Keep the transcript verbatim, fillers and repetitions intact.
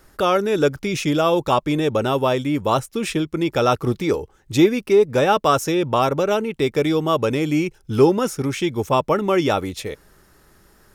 કાળને લગતી શિલાઓ કાપીને બનાવાયેલી વાસ્તુશિલ્પની કલાકૃતિઓ, જેવી કે ગયા પાસે બારબરાની ટેકરીઓમાં બનેલી લોમસ ઋષિ ગુફા પણ મળી આવી છે.